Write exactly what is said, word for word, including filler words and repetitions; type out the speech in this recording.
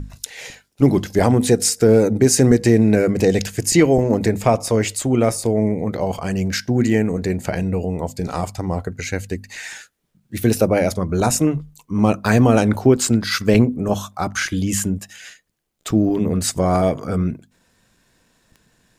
Nun gut, wir haben uns jetzt äh, ein bisschen mit den äh, mit der Elektrifizierung und den Fahrzeugzulassungen und auch einigen Studien und den Veränderungen auf den Aftermarket beschäftigt. Ich will es dabei erstmal belassen. Mal einmal einen kurzen Schwenk noch abschließend tun, und zwar ähm,